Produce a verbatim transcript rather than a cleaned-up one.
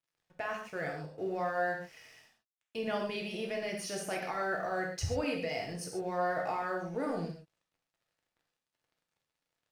bathroom, or, you know, maybe even it's just like our, our toy bins or our room.